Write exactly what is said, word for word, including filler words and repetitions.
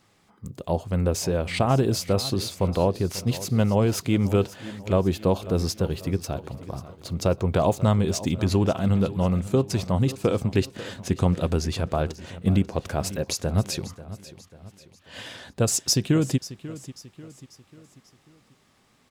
Und auch wenn das sehr schade ist, dass es von dort jetzt nichts mehr Neues geben wird, glaube ich doch, dass es der richtige Zeitpunkt war. Zum Zeitpunkt der Aufnahme ist die Episode hundertneunundvierzig noch nicht veröffentlicht, sie kommt aber sicher bald in die Podcast-Apps der Nation. Das Security